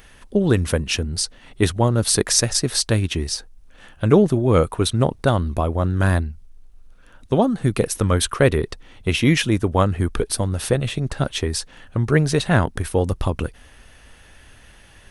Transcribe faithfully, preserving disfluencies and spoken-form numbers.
All inventions is one of successive stages, and all the work was not done by one man. The one who gets the most credit is usually the one who puts on the finishing touches and brings it out before the public.